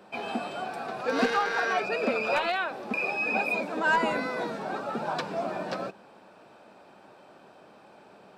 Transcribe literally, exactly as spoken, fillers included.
Wir müssen uns dann halt hinlegen. Ja, ja. Das ist gemein.